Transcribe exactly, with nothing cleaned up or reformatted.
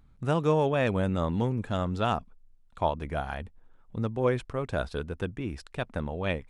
"They'll go away when the moon comes up," called the guide, when the boys protested that the beast kept them awake.